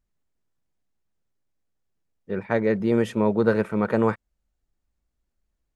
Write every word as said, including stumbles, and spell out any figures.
الحاجة دي مش موجودة غير في مكان واحد.